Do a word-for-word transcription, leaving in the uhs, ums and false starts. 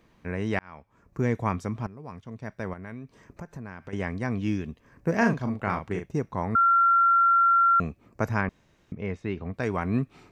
ระยะยาวเพื่อให้ความสัมพันธ์ระหว่างช่องแคบไต้หวันนั้นพัฒนาไปอย่างยั่งยืนโดยอ้างคำกล่าวเปรียบเทียบของประธาน เอ ซี ของไต้หวัน